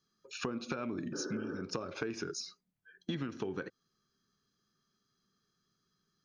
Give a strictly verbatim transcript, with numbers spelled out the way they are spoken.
Friend families more than time faces, even though the